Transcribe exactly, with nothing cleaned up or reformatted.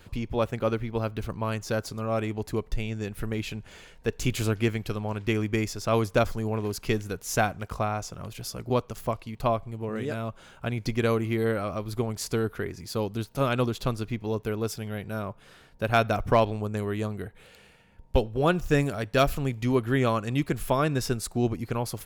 people. I think other people have different mindsets and they're not able to obtain the information that teachers are giving to them on a daily basis. I was definitely one of those kids that sat in a class and I was just like, what the fuck are you talking about right yep. now? I need to get out of here. I, I was going stir crazy. So there's ton- I know there's tons of people out there listening right now that had that problem when they were younger. But one thing I definitely do agree on, and you can find this in school, but you can also